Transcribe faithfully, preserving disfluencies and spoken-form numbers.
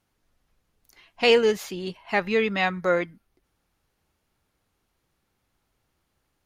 Hey Lucy, have you remembered